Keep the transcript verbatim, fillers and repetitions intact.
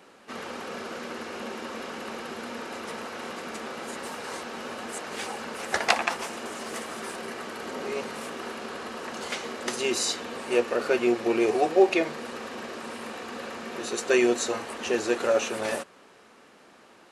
Здесь я проходил более глубоким, то есть остается часть закрашенная.